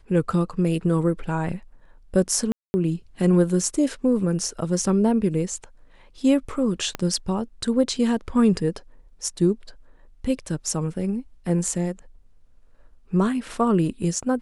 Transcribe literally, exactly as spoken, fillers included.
Lecoq made no reply, but slowly and with the stiff movements of a somnambulist, he approached the spot to which he had pointed, stooped, picked up something, and said, "My folly is not